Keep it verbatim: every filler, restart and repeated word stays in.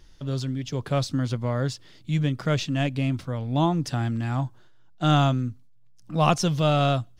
Those are mutual customers of ours. You've been crushing that game for a long time now. Um, lots of uh,